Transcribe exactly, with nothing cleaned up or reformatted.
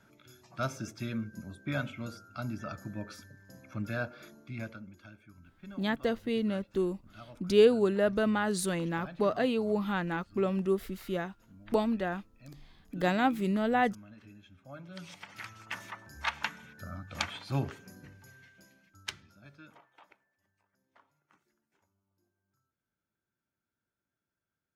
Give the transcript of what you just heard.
das System, den U S B-Anschluss an diese Akkubox. Von der, die hat dann metallführende Pinne. Nyateƒe ne to de wo le be ma zɔe na kpɔ eye wo hã na kplɔm do fifia kpɔm da Galanvino la. Meine italienischen Freunde. Da drauf. So. Die Seite.